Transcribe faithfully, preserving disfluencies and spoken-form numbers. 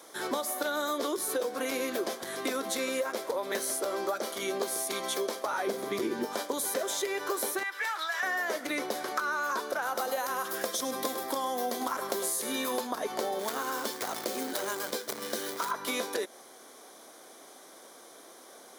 mostrando o seu brilho. E o dia começando aqui no sítio pai e filho. O seu Chico sempre alegre a trabalhar, junto com o Marcos e o Maicon a capinar. Aqui tem